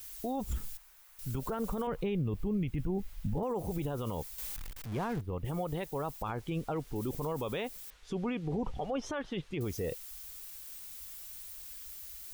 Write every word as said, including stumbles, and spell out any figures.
উফ, দোকানখনৰ এই নতুন নীতিটো বৰ অসুবিধাজনক। ইয়াৰ জধে মধে কৰা পাৰ্কিং আৰু প্ৰদূষণৰ বাবে চুবুৰীত বহুত সমস্যাৰ সৃষ্টি হৈছে।